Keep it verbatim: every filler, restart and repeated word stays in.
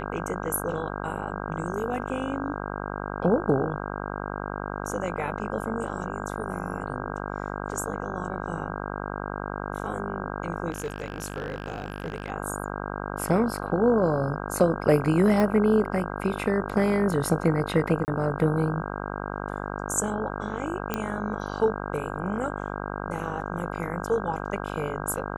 they did this little uh, newlywed game. Oh. So they grabbed people from the audience for that, and just like a lot of uh, fun, inclusive things for the for the guests. Sounds cool. So, like, do you have any like future plans or something that you're thinking about doing? So I am hoping that my parents will watch the kids